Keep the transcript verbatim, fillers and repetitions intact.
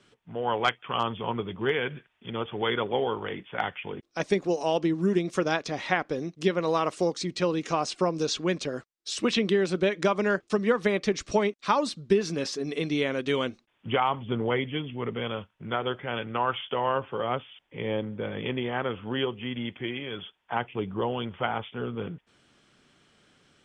more electrons onto the grid, you know, it's a way to lower rates, actually. I think we'll all be rooting for that to happen, given a lot of folks' utility costs from this winter. Switching gears a bit, Governor, from your vantage point, how's business in Indiana doing? Jobs and wages would have been a, another kind of North Star for us. And uh, Indiana's real G D P is actually growing faster than